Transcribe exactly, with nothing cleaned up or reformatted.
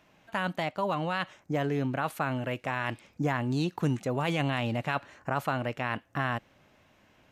ตามแต่ก็หวังว่าอย่าลืมรับฟังรายการอย่างนี้คุณจะว่ายังไงนะครับรับฟังรายการอาจ